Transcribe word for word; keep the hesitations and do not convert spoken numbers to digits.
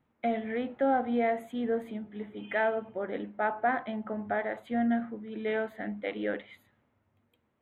El rito había sido simplificado por el Papa en comparación a jubileos anteriores.